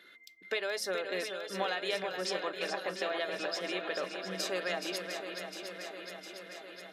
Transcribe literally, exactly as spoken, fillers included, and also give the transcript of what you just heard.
Pero eso, pero eso eh, molaría que fuese porque la gente vaya a ver la serie, pero soy realista.